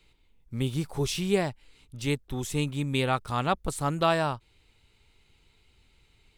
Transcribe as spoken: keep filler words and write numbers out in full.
मिगी खुशी ऐ जे तुसें गी मेरा खाना पसंद आया।